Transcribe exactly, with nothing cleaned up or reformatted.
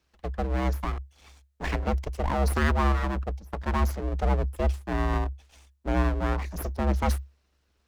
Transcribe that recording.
كل ساعة وحاجات كتير أوي صعبة أنا كنت مفكراها في المنطقة بكتير ف ما ما حسيت إني فشت.